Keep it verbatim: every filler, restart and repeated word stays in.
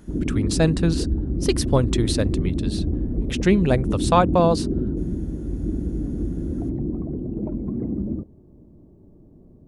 Between centres, six point two centimetres. Extreme length of sidebars,